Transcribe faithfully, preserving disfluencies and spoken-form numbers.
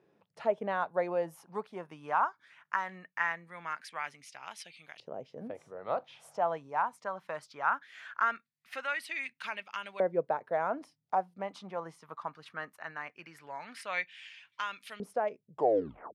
taken out Rewa's Rookie of the Year and, and Real Mark's Rising Star. So congratulations. Thank you very much. Stellar year, stellar first year. Um, for those who kind of aren't aware of your background, I've mentioned your list of accomplishments and they, it is long. So um, from state gold